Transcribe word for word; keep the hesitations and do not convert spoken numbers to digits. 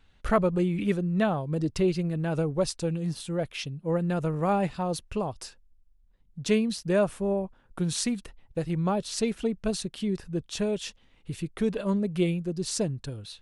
Probably even now meditating another Western insurrection or another Rye House plot. James therefore conceived that he might safely persecute the Church if he could only gain the dissenters.